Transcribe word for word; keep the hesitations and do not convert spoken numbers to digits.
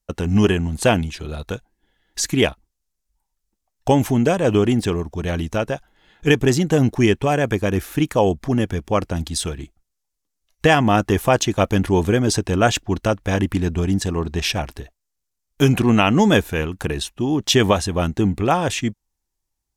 nu renunța niciodată, scria: confundarea dorințelor cu realitatea reprezintă încuietoarea pe care frica o pune pe poarta închisorii. Teama te face ca pentru o vreme să te lași purtat pe aripile dorințelor deșarte. Într-un anume fel, crezi tu, ceva se va întâmpla și